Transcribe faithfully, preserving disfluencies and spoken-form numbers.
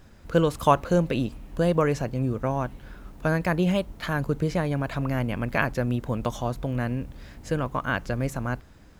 เพื่อลดคอสเพิ่มไปอีกเพื่อให้บริษัทยังอยู่รอดเพราะฉะนั้นการที่ให้ทางคุณพิชยายังมาทำงานเนี่ยมันก็อาจจะมีผลต่อคอสตรงนั้นซึ่งเราก็อาจจะไม่สามารถ